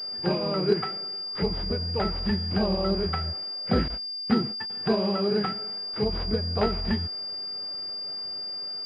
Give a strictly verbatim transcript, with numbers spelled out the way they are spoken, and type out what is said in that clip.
Ware, kommst mit auf die Paare. Hey, du, Ware, kommst mit auf die